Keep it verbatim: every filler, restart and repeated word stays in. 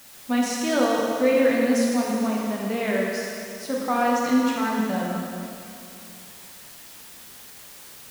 My skill, greater in this one point than theirs, surprised and charmed them.